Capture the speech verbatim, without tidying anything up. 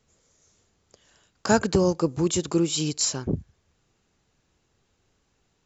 как долго будет грузиться